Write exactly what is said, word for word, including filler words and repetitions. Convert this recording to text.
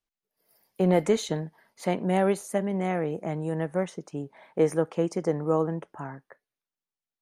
In addition, Saint Mary's Seminary and University is located in Roland Park.